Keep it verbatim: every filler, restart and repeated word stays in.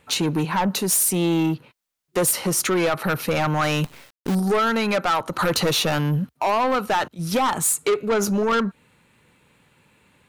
She, we had to see this history of her family, learning about the partition, all of that. Yes, it was more